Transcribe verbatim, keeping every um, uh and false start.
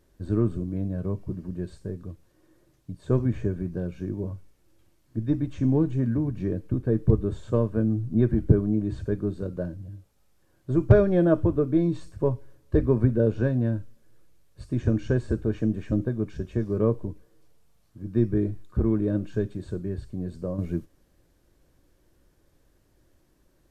zrozumienia roku dwudziestego. I co by się wydarzyło, gdyby ci młodzi ludzie tutaj pod Ossowem nie wypełnili swego zadania? Zupełnie na podobieństwo tego wydarzenia z tysiąc sześćset osiemdziesiątego trzeciego roku, gdyby król Jan trzeci Sobieski nie zdążył